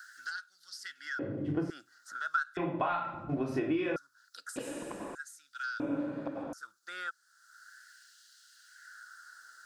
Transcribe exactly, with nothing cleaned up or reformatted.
dar com você mesmo. Tipo assim, você vai bater um papo com você mesmo. O que, que você faz assim pra seu tempo?